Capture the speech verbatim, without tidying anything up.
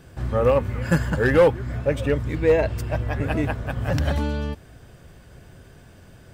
Right on. There you go. Thanks, Jim. You bet.